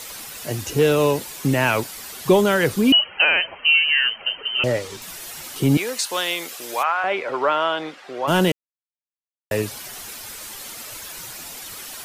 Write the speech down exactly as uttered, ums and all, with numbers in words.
until now. Golnar, if we... Hey, can you explain why Iran wanted...